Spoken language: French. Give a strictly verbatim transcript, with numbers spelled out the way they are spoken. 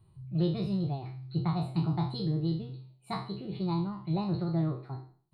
Les deux univers, qui paraissent incompatibles au début, s'articulent finalement l'un autour de l'autre.